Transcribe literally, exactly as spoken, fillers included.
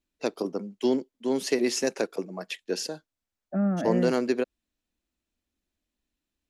takıldım. Dune, Dune serisine takıldım açıkçası. Aa, Son evet. dönemde biraz